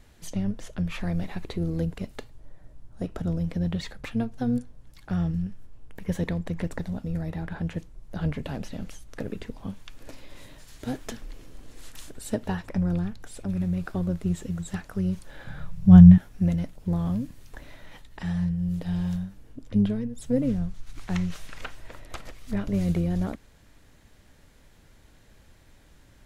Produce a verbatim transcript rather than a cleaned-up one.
stamps. I'm sure I might have to link it, like put a link in the description of them, um, because I don't think it's gonna let me write out a hundred a hundred timestamps. It's gonna be too long. But sit back and relax. I'm gonna make all of these exactly one minute long, and uh, enjoy this video. I've got the idea, not